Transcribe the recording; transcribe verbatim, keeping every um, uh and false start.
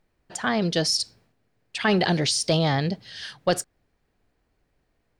time just trying to understand what's